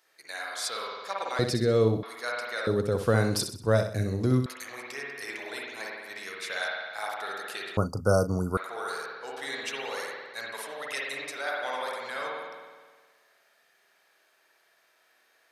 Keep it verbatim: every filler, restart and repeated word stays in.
Now, so a couple nights ago, we got together with our friends Brett and Luke, and we did a late night video chat after the kids went to bed and we recorded. Hope you enjoy. And before we get into that, I want to let you know